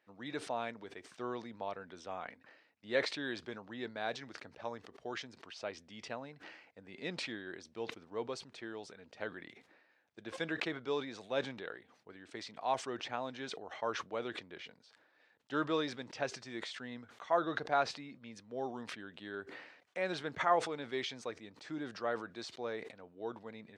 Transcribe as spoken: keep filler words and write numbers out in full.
redefined with a thoroughly modern design. The exterior has been reimagined with compelling proportions and precise detailing, and the interior is built with robust materials and integrity. The Defender capability is legendary, whether you're facing off-road challenges or harsh weather conditions. Durability has been tested to the extreme, cargo capacity means more room for your gear, and there's been powerful innovations like the intuitive driver display and award-winning